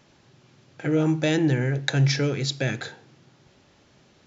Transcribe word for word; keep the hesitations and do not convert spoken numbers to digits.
Aaron Banner controls its back.